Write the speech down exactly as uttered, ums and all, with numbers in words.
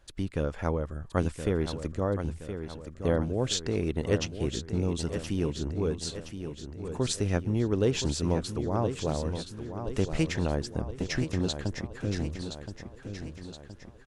speak of, however, are the fairies of the garden. They are more staid and educated than those of the fields and woods. Of course, they have near relations amongst the wildflowers, but they patronize them, they treat them as country cousins.